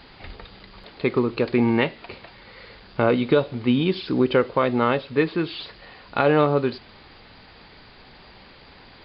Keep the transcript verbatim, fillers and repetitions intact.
Take a look at the neck. Uh, you got these, which are quite nice. This is, I don't know how to